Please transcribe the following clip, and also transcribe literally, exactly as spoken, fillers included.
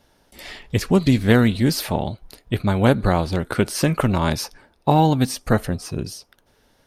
It would be very useful if my web browser could synchronize all of its preferences.